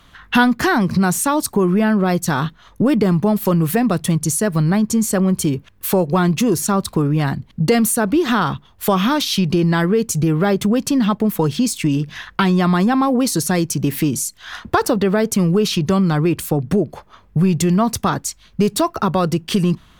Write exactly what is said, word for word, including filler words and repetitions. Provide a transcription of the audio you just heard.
Han Kang na South Korean writer wey dem born for November twenty-seventh, nineteen seventy for Gwangju, South Korea. Dem sabi her for how she dey narrate dey write wetin happen for history and yamayama wey society dey face. Part of the writing wey she don narrate for book We Do Not Part, they talk about the killing